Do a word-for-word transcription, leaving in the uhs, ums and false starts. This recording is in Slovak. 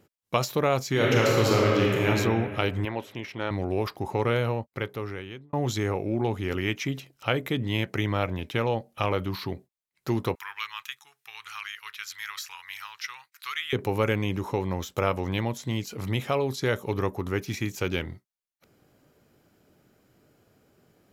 Pastorácia často zavedie kňazov aj k nemocničnému lôžku chorého, pretože jednou z jeho úloh je liečiť, aj keď nie primárne telo, ale dušu. Túto problematiku poodhalí otec Miroslav Mihalčo, ktorý je poverený duchovnou správou nemocníc v Michalovciach od roku dvetisícsedem.